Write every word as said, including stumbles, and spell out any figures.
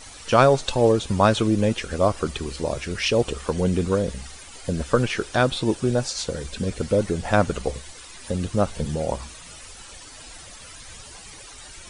Giles Toller's miserly nature had offered to his lodger shelter from wind and rain, and the furniture absolutely necessary to make a bedroom habitable, and nothing more.